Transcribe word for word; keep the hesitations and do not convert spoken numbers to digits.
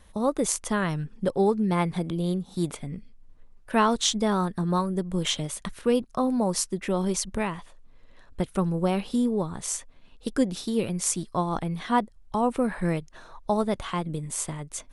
All this time the old man had lain hidden, crouched down among the bushes, afraid almost to draw his breath. But from where he was, he could hear and see all, and had overheard all that had been said.